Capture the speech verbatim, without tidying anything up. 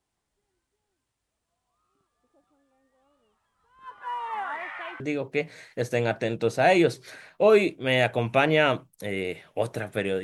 Digo que estén atentos a ellos. Hoy me acompaña eh, otra periodista.